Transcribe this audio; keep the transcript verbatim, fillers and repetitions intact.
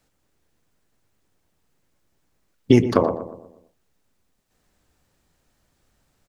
اكيد طبعا.